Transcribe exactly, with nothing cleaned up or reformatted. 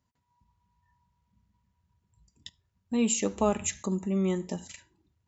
а еще парочку комплиментов